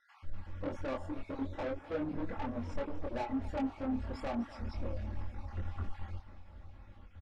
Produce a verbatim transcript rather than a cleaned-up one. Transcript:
Das war sicherlich aufwendig, eine solche Lärmsendung zusammenzustellen.